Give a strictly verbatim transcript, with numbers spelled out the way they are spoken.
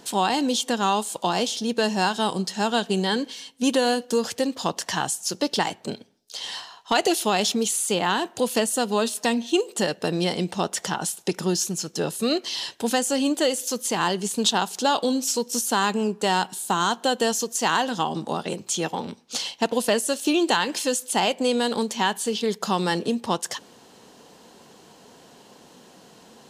Ich freue mich darauf, euch, liebe Hörer und Hörerinnen, wieder durch den Podcast zu begleiten. Heute freue ich mich sehr, Professor Wolfgang Hinte bei mir im Podcast begrüßen zu dürfen. Professor Hinte ist Sozialwissenschaftler und sozusagen der Vater der Sozialraumorientierung. Herr Professor, vielen Dank fürs Zeitnehmen und herzlich willkommen im Podcast.